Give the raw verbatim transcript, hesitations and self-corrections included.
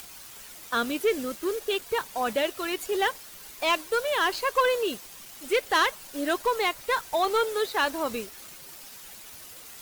আমি যে নতুন কেকটা অর্ডার করেছিলাম একদমই আশা করিনি যে তার এরকম একটা অনন্য স্বাদ হবে।